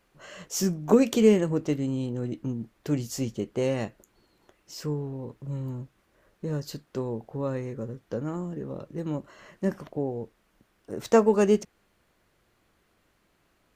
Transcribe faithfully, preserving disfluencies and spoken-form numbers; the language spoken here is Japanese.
すっごい綺麗なホテルに乗り、うん、取り付いてて、そう、うん。いや、ちょっと怖い映画だったな、あれは。でも、なんかこう、双子が出て